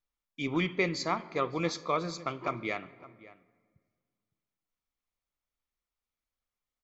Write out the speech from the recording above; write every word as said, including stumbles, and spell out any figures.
I vull pensar que algunes coses van canviant.